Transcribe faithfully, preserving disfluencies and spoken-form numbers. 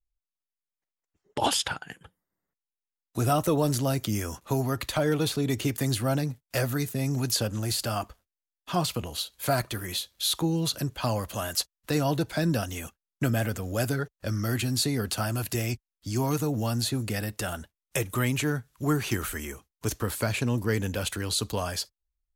Boss time. Without the ones like you, who work tirelessly to keep things running, everything would suddenly stop. Hospitals, factories, schools, and power plants, they all depend on you. No matter the weather, emergency, or time of day, you're the ones who get it done. At Grainger, we're here for you with professional-grade industrial supplies.